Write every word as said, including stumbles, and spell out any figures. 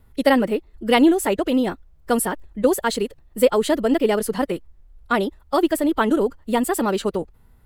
इतरांमध्ये ग्रॅन्युलोसाइटोपेनिया कंसात डोस आश्रित जे औषध बंद केल्यावर सुधारते आणि अविकसनी पांडुरोग यांचा समावेश होतो.